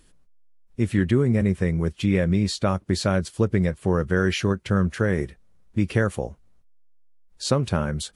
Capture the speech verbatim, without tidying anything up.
If you're doing anything with G M E stock besides flipping it for a very short-term trade, be careful. Sometimes,